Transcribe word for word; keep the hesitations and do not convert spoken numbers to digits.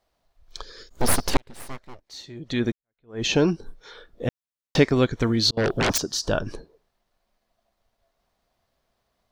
This will take a second to do the calculation, and take a look at the result once it's done.